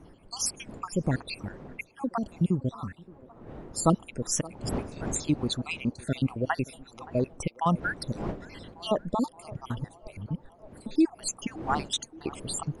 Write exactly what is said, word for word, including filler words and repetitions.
The bachelor. Nobody knew why. Some people said he was waiting to find a wife to take on her too. But that could not have been. He was too wise to wait for something.